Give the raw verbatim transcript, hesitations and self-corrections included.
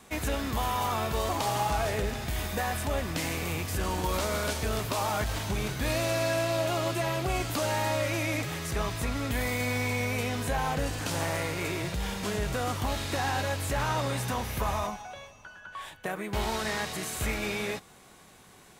It's a marble heart, that's what makes a work of art. We build and we play, sculpting dreams out of clay, with the hope that our towers don't fall, that we won't have to see it.